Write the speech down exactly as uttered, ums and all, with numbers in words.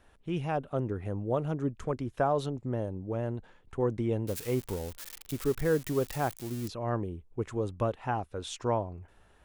He had under him one hundred twenty thousand men when, toward the end of April, he prepared to attack Lee's army, which was but half as strong.